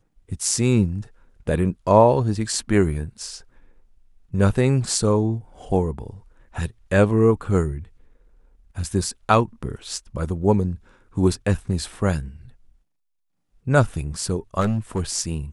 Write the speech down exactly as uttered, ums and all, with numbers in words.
It seemed that in all his experience, nothing so horrible had ever occurred as this outburst by the woman who was Ethne's friend. Nothing so unforeseen.